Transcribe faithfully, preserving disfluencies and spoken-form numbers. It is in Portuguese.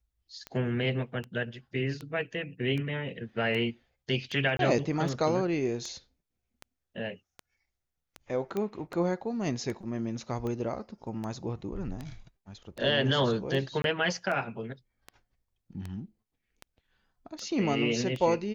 com a mesma quantidade de peso, vai ter bem, me- vai ter que tirar de É, algum tem mais canto, né? calorias. É, É o que eu, o que eu recomendo, você comer menos carboidrato, come mais gordura, né? Mais é, proteína, não, essas eu tento coisas. comer mais carbo, né? Uhum. Pra Assim, mano, ter você energia. pode